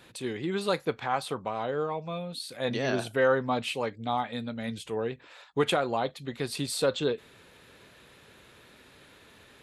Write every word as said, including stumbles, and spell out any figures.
too. He was like the passerby almost, and yeah. he was very much like not in the main story, which I liked because he's such a